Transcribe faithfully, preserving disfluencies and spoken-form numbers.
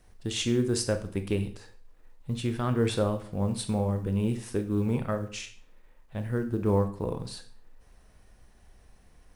to shew the step of the gate, and she found herself once more beneath the gloomy arch and heard the door close.